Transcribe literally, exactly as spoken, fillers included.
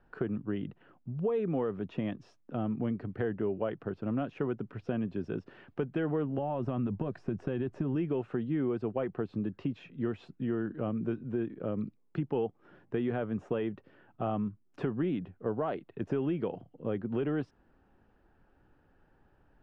couldn't read. Way more of a chance um, when compared to a white person. I'm not sure what the percentages is, but there were laws on the books that said it's illegal for you as a white person to teach your your um, the the um, people that you have enslaved um, to read or write. It's illegal. Like literacy.